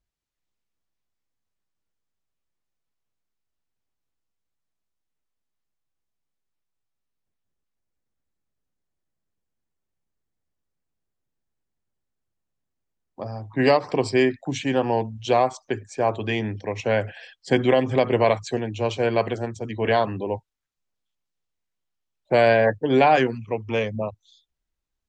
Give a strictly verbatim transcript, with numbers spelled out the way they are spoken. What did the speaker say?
Eh, più che altro se cucinano già speziato dentro, cioè se durante la preparazione già c'è la presenza di coriandolo, cioè là è un problema.